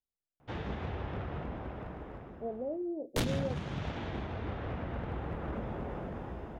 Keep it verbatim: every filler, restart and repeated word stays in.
والله هي